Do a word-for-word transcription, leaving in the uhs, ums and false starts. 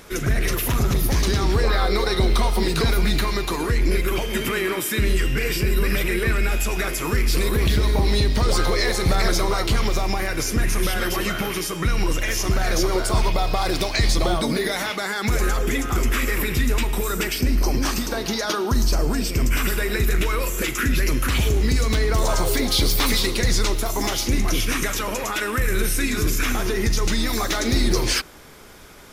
Back in front of me, yeah, I'm ready. I know they gon' come for me. Better be coming correct, nigga. Hope you playing on sending your bitch, nigga. Making Larry, I told got to rich, nigga. Get up on me in person, quit asking about me. Don't like cameras, I might have to smack somebody while you posting subliminals. Ask somebody. We don't talk about bodies, don't ask about them. Nigga hide behind money, I peep them. F N G, I'm a quarterback, sneak them. He think he out of reach, I reached him. If they laid that boy up, they creased him. Old meal made all off of features. fifty cases on top of my sneakers. Got your hoe out and ready, let's see them. I just hit your B M like I need them.